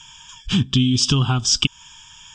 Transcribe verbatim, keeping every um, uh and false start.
Do you still have skin?